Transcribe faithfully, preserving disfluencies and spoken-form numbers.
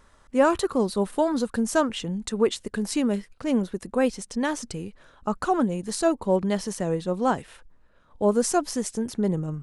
The articles or forms of consumption to which the consumer clings with the greatest tenacity are commonly the so-called necessaries of life, or the subsistence minimum.